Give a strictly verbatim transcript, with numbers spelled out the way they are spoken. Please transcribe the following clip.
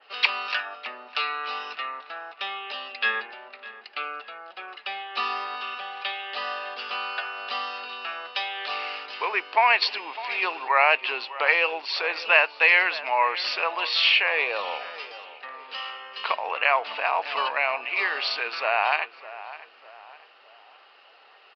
Well, he points to a field where I just bailed, says that there's Marcellus Shale. Call it alfalfa around here, says I.